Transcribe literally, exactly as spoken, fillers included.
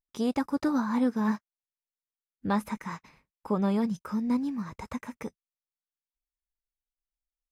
聞いたことはあるが、まさかこの世にこんなにも暖かく。